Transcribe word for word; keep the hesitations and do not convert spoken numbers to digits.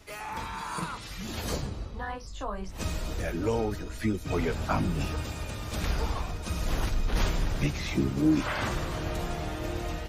Nice choice. The love you feel for your family makes you weak.